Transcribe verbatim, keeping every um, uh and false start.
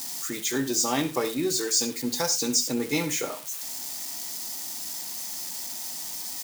creature designed by users and contestants in the game show.